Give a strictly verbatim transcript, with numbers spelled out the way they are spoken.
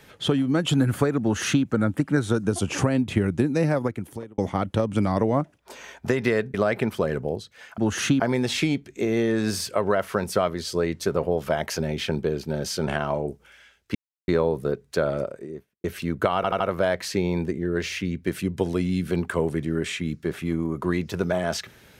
So you mentioned inflatable sheep, and I'm thinking there's a, there's a trend here. Didn't they have like inflatable hot tubs in Ottawa? They did, like inflatables. Well, sheep. I mean, the sheep is a reference, obviously, to the whole vaccination business and how people feel that uh, if you got a vaccine, that you're a sheep. If you believe in COVID, you're a sheep. If you agreed to the mask